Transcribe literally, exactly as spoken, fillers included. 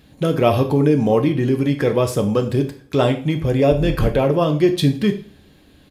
ના ગ્રાહકોને મોડી ડિલિવરી કરવા સંબંધિત ક્લાયન્ટની ફરિયાદને ઘટાડવા અંગે ચિંતિત